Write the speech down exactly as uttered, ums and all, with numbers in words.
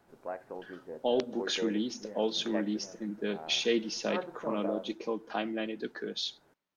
All books released also released in the Shadyside chronological timeline it occurs.